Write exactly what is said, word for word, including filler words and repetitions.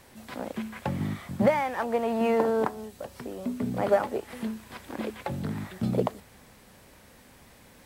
Right. Then I'm going to use, let's see, my ground beef. Right. Take